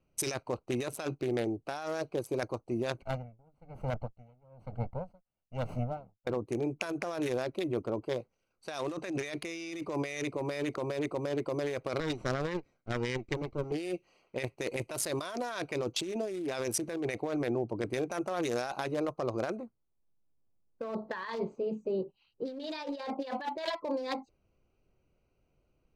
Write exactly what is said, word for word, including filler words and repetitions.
si las costillas salpimentadas, que si la costilla agridulce, que si la costilla no sé qué cosa, y así van. Pero tienen tanta variedad que yo creo que, o sea, uno tendría que ir y comer y comer y comer y comer y comer y después revisar a ver, a ver qué me comí este, esta semana, a que los chinos, y a ver si terminé con el menú, porque tiene tanta variedad allá en los Palos Grandes. Total, sí, sí. Y mira, y a ti, aparte de la comida